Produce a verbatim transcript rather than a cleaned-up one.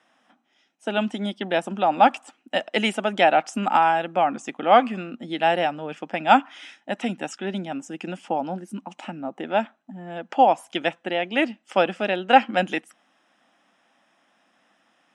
Selv om ting ikke ble som planlagt. Elisabeth Gerhardsen er barnepsykolog, hun gir deg rene ord for penger. Jeg tenkte jeg skulle ringe henne så vi kunne få noen litt sånn alternative eh, påskevettregler for foreldre. Vent litt.